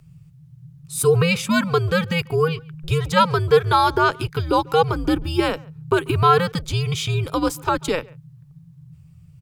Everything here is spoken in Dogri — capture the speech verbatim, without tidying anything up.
सोमेश्वर मंदर दे कोल गिरजा मंदर नांऽ दा इक लौह्का मंदर बी ऐ, पर इमारत जीर्ण शीर्ण अवस्था च ऐ।